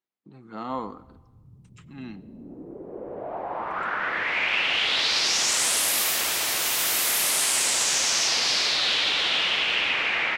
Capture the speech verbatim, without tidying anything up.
Legal. Hum.